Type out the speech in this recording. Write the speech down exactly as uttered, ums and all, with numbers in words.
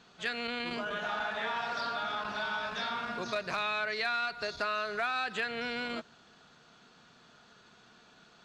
उपधार्यात तान् राजन्